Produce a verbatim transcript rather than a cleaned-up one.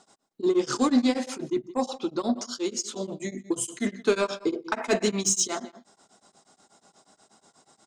Les reliefs des portes d'entrée sont dus au sculpteur et académicien